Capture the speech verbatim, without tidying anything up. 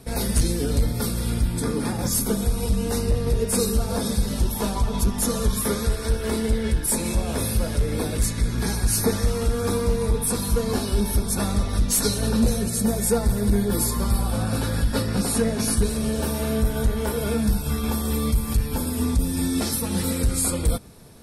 It's a lie to fall to touch fate. It's a faith and time. Ständigt när sein ist wahr. Sehr still.